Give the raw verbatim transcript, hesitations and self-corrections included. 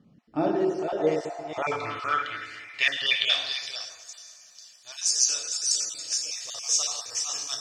Alles, alles. Der